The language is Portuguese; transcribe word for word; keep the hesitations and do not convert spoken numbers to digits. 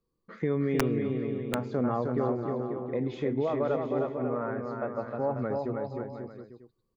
filme nacional que eu, ele chegou agora há pouco nas plataformas. Eu